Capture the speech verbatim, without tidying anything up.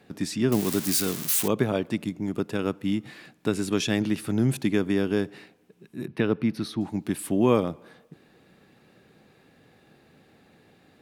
Oder dieser Vorbehalte gegenüber Therapie, dass es wahrscheinlich vernünftiger wäre, Therapie zu suchen, bevor